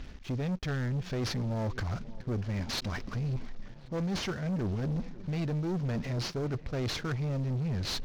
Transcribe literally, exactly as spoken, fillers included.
She then turned, facing Walcott, who advanced slightly, while Mister Underwood made a movement as though to place her hand in his.